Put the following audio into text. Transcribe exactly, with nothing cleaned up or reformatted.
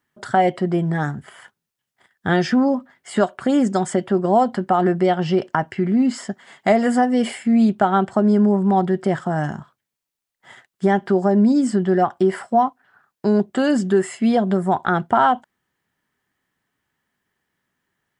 traite des nymphes. Un jour, surprises dans cette grotte par le berger Apulus, elles avaient fui par un premier mouvement de terreur. Bientôt remises de leur effroi, honteuses de fuir devant un pâtre,